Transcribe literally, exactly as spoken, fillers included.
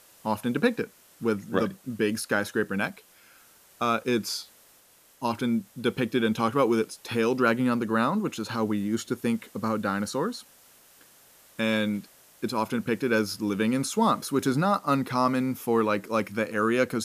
often depicted with right. the big skyscraper neck. Uh, it's often depicted and talked about with its tail dragging on the ground, which is how we used to think about dinosaurs. And it's often depicted as living in swamps, which is not uncommon for like like the area, because